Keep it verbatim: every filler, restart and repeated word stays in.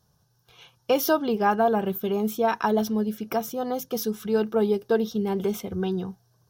Es obligada la referencia a las modificaciones que sufrió el proyecto original de Cermeño.